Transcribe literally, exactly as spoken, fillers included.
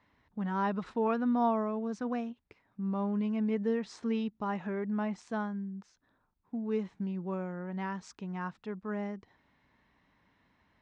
When I before the morrow was awake, moaning amid their sleep, I heard my sons, who with me were, and asking after bread.